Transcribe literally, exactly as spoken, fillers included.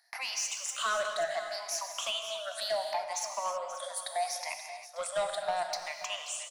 priest whose character had been so plainly revealed by this quarrel with his domestic was not a man to their taste.